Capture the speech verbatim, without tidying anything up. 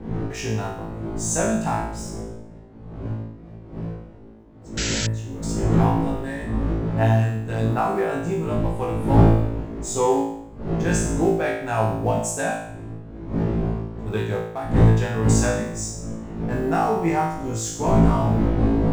Picture number seven times. So you will see a compliment. And uh, now we are a developer for the phone. So just go back now one step so that you're back in the general settings. And now we have to scroll down